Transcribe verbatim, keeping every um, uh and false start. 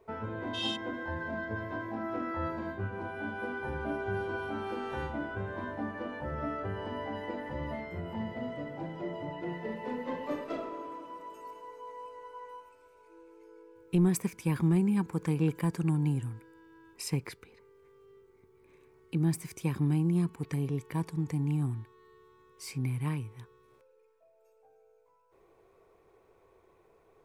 Είμαστε φτιαγμένοι από τα υλικά των ονείρων. Σέξπιρ. Είμαστε φτιαγμένοι από τα υλικά των ταινιών. Συνεράιδα.